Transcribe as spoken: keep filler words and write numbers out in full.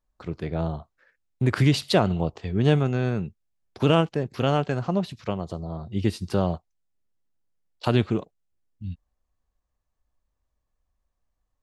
그럴 때가. 근데 그게 쉽지 않은 것 같아. 왜냐면은 불안할 때, 불안할 때는 한없이 불안하잖아. 이게 진짜 다들 그런, 음,